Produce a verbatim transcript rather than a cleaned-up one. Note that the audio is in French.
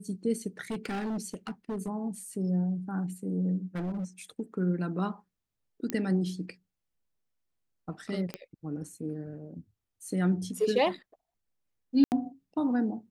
c'est très calme, c'est apaisant, c'est euh, enfin, c'est vraiment, je trouve que là-bas, tout est magnifique. Après, Ok. voilà, c'est euh, c'est un petit C'est peu. cher? Non, pas vraiment.